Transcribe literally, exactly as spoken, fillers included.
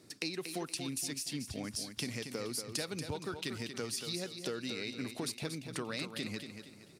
eight of fourteen, sixteen points, can hit those. Devin Booker can hit those. He had thirty-eight. And, of course, Kevin Durant can hit